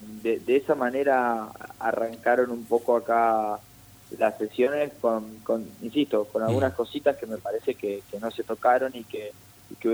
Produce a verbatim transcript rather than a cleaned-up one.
de, de esa manera arrancaron un poco acá las sesiones con, con insisto, con algunas cositas que me parece que, que no se tocaron y que